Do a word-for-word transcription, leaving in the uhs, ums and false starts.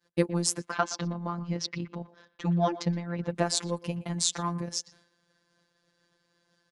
It was the custom among his people to want to marry the best looking and strongest.